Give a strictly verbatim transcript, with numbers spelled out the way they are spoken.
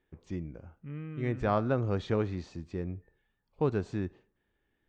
尽了，嗯，因为只要任何休息时间，或者是